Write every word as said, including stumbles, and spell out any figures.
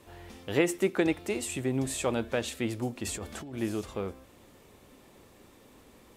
Restez connectés, suivez-nous sur notre page Facebook et sur tous les autres